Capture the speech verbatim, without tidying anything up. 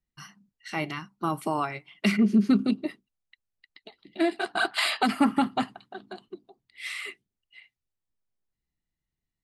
ใครนะ Malfoy